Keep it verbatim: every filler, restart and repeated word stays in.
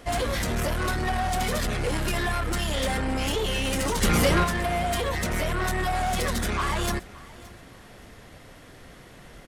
Say my name, if you love me, let me hear you. Say my name, say my name, I am